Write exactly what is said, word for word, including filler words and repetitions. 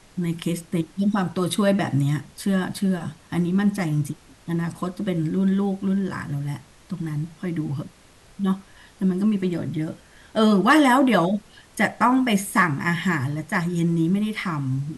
ในเคสในเรื่องความตัวช่วยแบบเนี้ยเชื่อเชื่ออันนี้มั่นใจจริงๆอนาคตจะเป็นรุ่นลูกรุ่นหลานเราแหละตรงนั้นค่อยดูเหอะเนาะแต่มันก็มีประโยชน์เยอะเออว่าแล้วเดี๋ยวจะต้องไปสั่งอาหารแล้วจ้ะเย็นนี้ไม่ได้ทำ